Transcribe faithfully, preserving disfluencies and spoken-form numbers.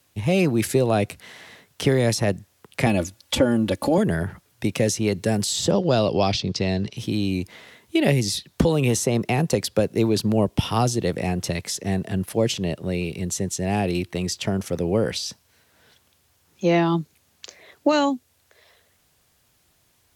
hey, we feel like Kyrgios had kind of turned a corner because he had done so well at Washington. He, you know, he's pulling his same antics, but it was more positive antics. And unfortunately, in Cincinnati, things turned for the worse. Yeah. Well,